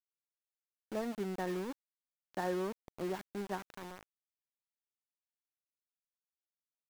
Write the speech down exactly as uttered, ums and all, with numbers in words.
Selain Vindaloo, gyros, or yakizakana.